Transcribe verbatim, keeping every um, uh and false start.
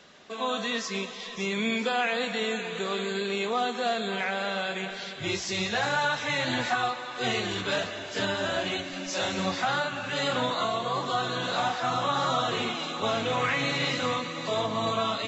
قدسي من بعد الذل وذا العار بسلاح الحق البتار سنحرر أرض الأحرار ونعيد الطهر